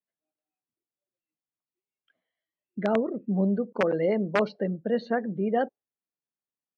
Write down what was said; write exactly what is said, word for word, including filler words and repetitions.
Gaur munduko lehen bost enpresak dira topatu.